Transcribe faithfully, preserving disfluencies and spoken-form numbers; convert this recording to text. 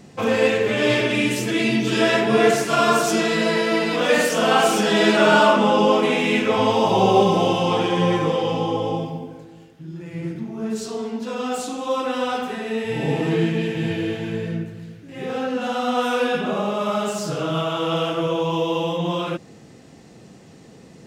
Perché mi stringe questa sera, questa sera morirò, morirò. Le due son già suonate e all'alba sarò.